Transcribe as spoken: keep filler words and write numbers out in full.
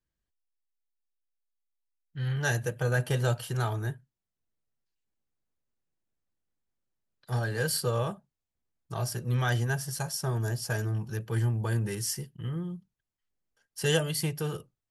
Hum, é, dá pra dar aquele toque final, né? Olha só. Nossa, imagina a sensação, né? Saindo depois de um banho desse. Hum. Você já me sinto.